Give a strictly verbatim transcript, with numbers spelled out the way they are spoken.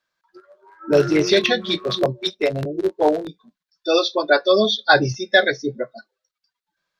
Los dieciocho equipos compiten en un grupo único, todos contra todos a visita recíproca.